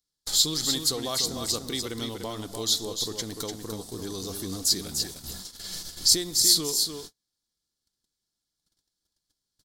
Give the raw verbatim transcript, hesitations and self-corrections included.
službenica ovlaštena za privremeno obavljanje poslova pročelnika upravnog odjela za financiranje. Sjednici su